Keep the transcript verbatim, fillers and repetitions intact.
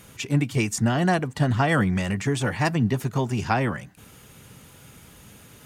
which indicates nine out of ten hiring managers are having difficulty hiring.